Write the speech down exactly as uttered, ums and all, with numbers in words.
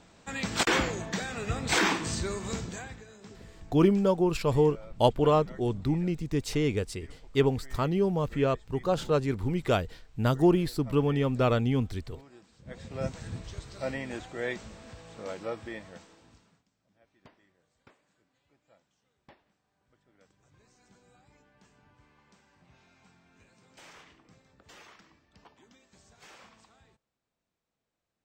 করিমনগর শহর অপরাধ ও দুর্নীতিতে ছেয়ে গেছে এবং স্থানীয় মাফিয়া প্রকাশ রাজের ভূমিকায় নাগোরি সুব্রমণিয়ম দ্বারা নিয়ন্ত্রিত।